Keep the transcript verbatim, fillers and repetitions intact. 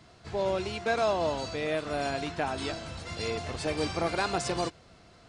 Libero per l'Italia e prosegue il programma. Siamo